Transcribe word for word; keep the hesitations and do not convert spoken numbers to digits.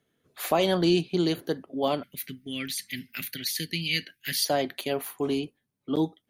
Finally he lifted one of the boards and, after setting it aside carefully, looked